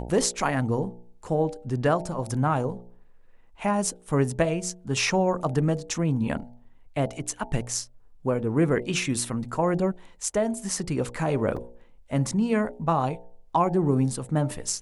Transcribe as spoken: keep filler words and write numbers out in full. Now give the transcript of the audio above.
This triangle, called the Delta of the Nile, has for its base the shore of the Mediterranean. At its apex, where the river issues from the corridor, stands the city of Cairo, and nearby are the ruins of Memphis.